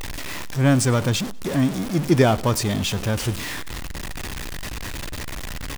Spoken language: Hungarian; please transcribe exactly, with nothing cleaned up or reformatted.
A rendszerváltás ideál paciense, tehát hogy